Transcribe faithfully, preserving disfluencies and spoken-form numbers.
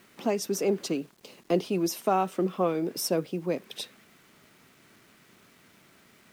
The place was empty, and he was far from home, so he wept.